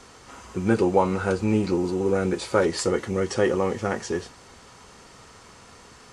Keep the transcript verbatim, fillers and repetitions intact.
The middle one has needles all around its face so it can rotate along its axis.